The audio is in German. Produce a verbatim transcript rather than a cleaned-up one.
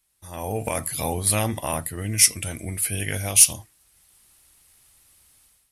Hao war grausam, argwöhnisch und ein unfähiger Herrscher.